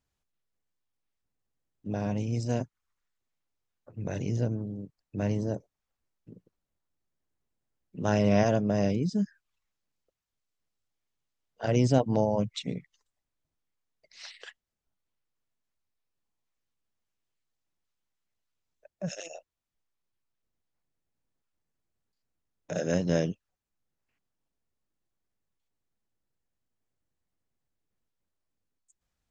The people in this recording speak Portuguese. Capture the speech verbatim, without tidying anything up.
Marisa, Marisa, Marisa, Maiara, Maísa, Marisa Monte. É verdade.